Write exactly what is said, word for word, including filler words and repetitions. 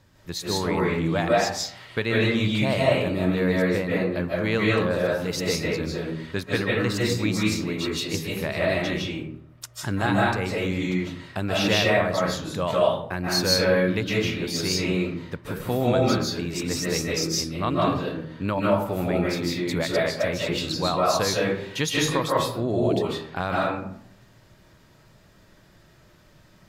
the story in the U S. But in the U K, I mean, there has been a real dearth of listings, and there's been a listing recently which is Ithaca Energy. And that debuted, and the share price was top. And so, literally, you're seeing the performance of these listings in London not performing to, to expectations as well. So, just across the board, um,